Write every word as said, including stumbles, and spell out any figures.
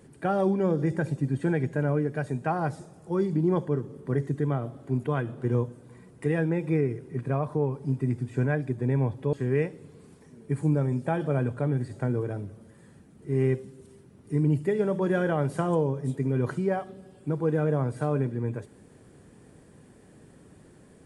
Cada una de estas instituciones que están hoy acá sentadas, hoy vinimos por, por este tema puntual, pero créanme que el trabajo interinstitucional que tenemos todos se ve es fundamental para los cambios que se están logrando. Eh, el Ministerio no podría haber avanzado en tecnología, no podría haber avanzado en la implementación.